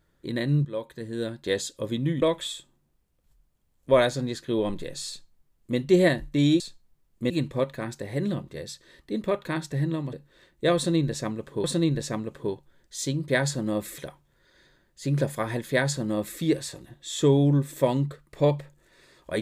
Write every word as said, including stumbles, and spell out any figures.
en anden blog, der hedder Jazz og Vinyl Blogs, hvor der er sådan, jeg skriver om jazz. Men det her, det er ikke, men ikke en podcast, der handler om jazz. Det er en podcast, der handler om, jeg er jo sådan en, der samler på, sådan en, der samler på singler og fler. Singler fra halvfjerdserne og firserne, soul, funk, pop,